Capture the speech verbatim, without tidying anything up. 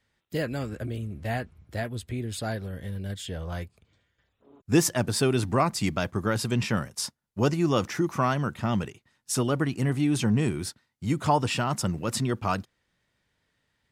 Yeah, no, I mean, that that was Peter Seidler in a nutshell. Like, this episode is brought to you by Progressive Insurance. Whether you love true crime or comedy, celebrity interviews or news, you call the shots on what's in your podcast.